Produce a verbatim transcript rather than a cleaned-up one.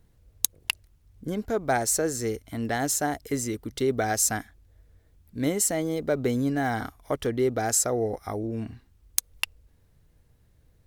Nyimpa baasa dze ndaasa edzi ekutu ebiasa. Mmeisa nye ba banyin a ɔtɔ do ebiasa wɔ awo mu.